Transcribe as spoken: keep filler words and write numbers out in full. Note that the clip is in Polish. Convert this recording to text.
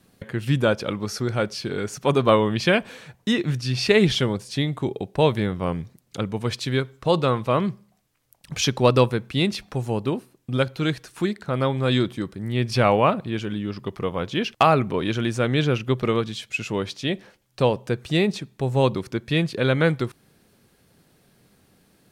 Jak widać albo słychać, spodobało mi się. I w dzisiejszym odcinku opowiem wam, albo właściwie podam wam przykładowe pięć powodów, dla których twój kanał na YouTube nie działa, jeżeli już go prowadzisz, albo jeżeli zamierzasz go prowadzić w przyszłości, to te pięć powodów, te pięć elementów,